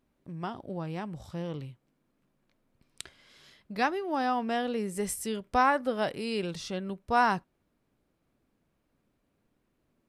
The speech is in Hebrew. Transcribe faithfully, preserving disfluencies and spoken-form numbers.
מה הוא היה מוכר לי? גם אם הוא היה אומר לי, זה סרפד רעיל שנופק,